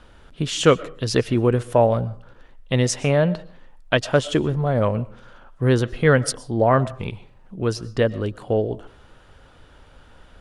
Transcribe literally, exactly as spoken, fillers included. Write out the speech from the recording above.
He shook as if he would have fallen. In his hand, I touched it with my own, for his appearance alarmed me, was deadly cold.